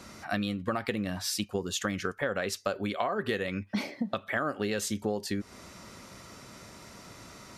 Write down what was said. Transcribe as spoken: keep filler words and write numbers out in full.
I mean, we're not getting a sequel to Stranger of Paradise, but we are getting apparently a sequel to